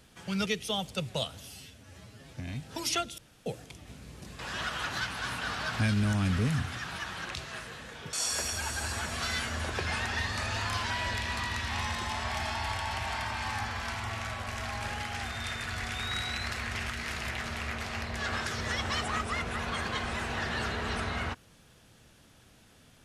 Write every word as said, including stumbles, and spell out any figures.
When the gets off the bus. Okay. Who shuts the door? I have no idea.